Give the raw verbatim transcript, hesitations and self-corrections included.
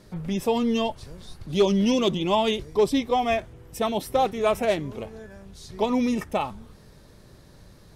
Ha bisogno di ognuno di noi, così come siamo stati da sempre, con umiltà.